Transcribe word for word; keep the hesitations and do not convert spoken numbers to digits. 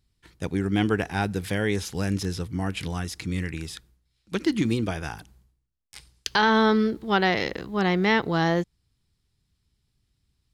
that we remember to add the various lenses of marginalized communities. What did you mean by that? Um, what I what I meant was